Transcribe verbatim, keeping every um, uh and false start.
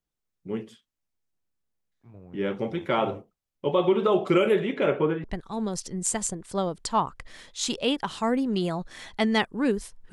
Muito. Muito. E é complicado. O bagulho da Ucrânia ali, cara, quando ele... An almost incessant flow of talk. She ate a hearty meal, and that Ruth,